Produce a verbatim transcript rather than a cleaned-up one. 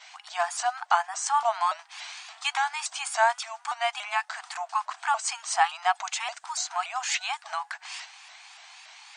Ja sam Ana Solomon. jedanaesti sat je u ponedjeljak drugog prosinca i na početku smo još jednog